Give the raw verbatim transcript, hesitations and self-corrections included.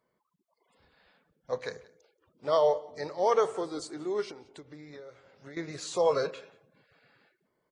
Okay. Now, in order for this illusion to be uh, really solid,